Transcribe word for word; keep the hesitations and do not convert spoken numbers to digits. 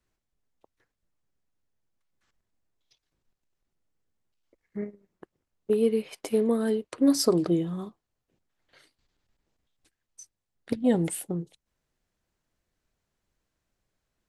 Bir ihtimal. Bu nasıldı ya? Biliyor musun?